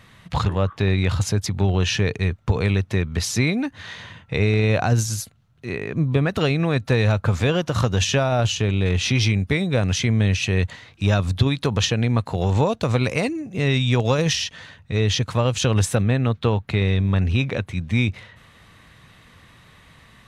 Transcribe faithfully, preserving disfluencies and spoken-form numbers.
חברת יחסי ציבור שפועלת בסין. אז באמת ראינו את הכברת החדשה של שי ג'ינפינג, האנשים שיעבדו איתו בשנים הקרובות, אבל אין יורש שכבר אפשר לסמן אותו כמנהיג עתידי